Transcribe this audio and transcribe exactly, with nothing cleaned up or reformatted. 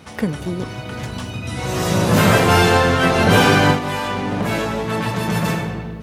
更低。